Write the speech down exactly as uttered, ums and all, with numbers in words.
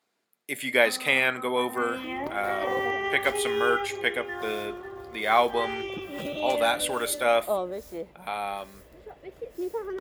if you guys can, go over, uh, pick up some merch, pick up the the album, all that sort of stuff. Um,